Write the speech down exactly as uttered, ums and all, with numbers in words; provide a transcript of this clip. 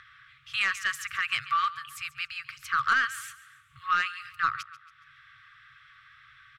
He asked us to kind of get involved and see if maybe you could tell us why you have not received